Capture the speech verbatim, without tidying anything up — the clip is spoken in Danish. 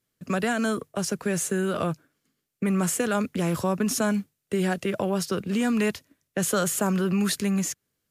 mig derned, og så kunne jeg sidde og minde mig selv om, jeg er i Robinson, det her, det er overstået lige om lidt. Jeg sad og samlede muslingeskiver